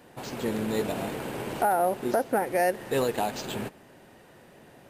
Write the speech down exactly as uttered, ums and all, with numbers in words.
Oxygen and they die. Uh oh, that's not good. They like oxygen.